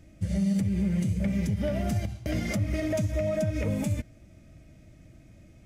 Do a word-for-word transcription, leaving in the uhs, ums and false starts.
Em, em với con tim đang cô đơn.